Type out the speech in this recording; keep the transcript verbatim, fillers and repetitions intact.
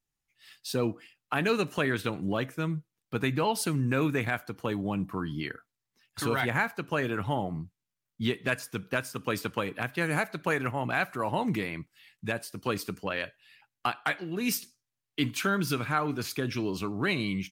So I know the players don't like them, but they also know they have to play one per year. So Correct. If you have to play it at home, yeah, that's the that's the place to play it. After you have to play it at home after a home game, that's the place to play it. Uh, at least in terms of how the schedule is arranged,